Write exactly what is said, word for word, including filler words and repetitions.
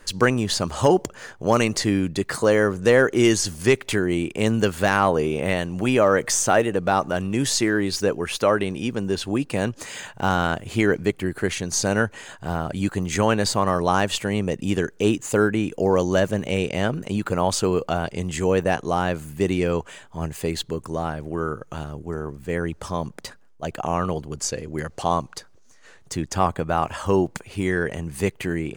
bring you some hope, wanting to declare there is victory in the valley. And we are excited about the new series that we're starting even this weekend uh, here at Victory Christian Center. Uh, you can join us on our live stream at either eight thirty or eleven a.m. And you can also uh, enjoy that live video on Facebook Live. We're, uh, we're very pumped, like Arnold would say. We are pumped to talk about hope here and victory